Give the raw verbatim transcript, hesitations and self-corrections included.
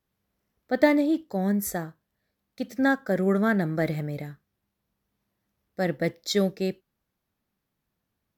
पता नहीं कौन सा कितना करोड़वां नंबर है मेरा, पर बच्चों के